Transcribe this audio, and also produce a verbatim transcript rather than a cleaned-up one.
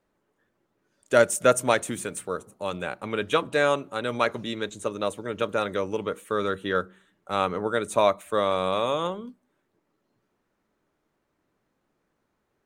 That's that's my two cents worth on that. I'm going to jump down. I know Michael B mentioned something else. We're going to jump down and go a little bit further here. Um, and we're going to talk from